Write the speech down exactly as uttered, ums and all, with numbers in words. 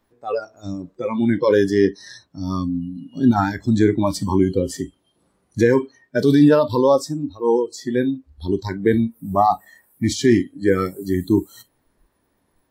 তারা তারা মনে করে যে না এখন যেরকম আছি ভালোই তো আছি। যাই হোক, এতদিন যারা ভালো আছেন, ভালো ছিলেন, ভালো থাকবেন, বা নিশ্চয়ই যেহেতু